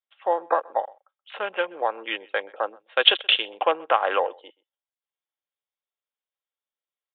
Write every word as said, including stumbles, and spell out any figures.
方不忘，相因混元成品，使出乾坤大挪移。